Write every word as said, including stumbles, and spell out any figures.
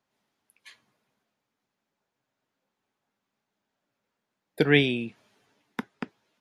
three